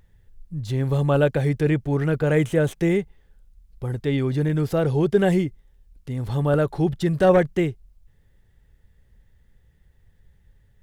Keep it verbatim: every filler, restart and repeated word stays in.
जेव्हा मला काहीतरी पूर्ण करायचे असते, पण ते योजनेनुसार होत नाही, तेव्हा मला खूप चिंता वाटते.